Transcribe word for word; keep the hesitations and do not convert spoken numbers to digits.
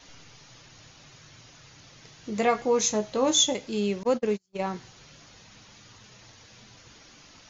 дракоша тоша и его друзья